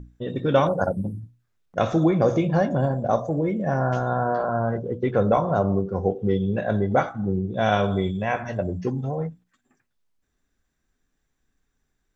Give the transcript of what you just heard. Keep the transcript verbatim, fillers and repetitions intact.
Vậy tôi cứ đoán là đạo Phú Quý nổi tiếng thế mà đạo Phú Quý à, chỉ cần đoán là người thuộc miền à, miền Bắc miền à, miền Nam hay là miền Trung thôi.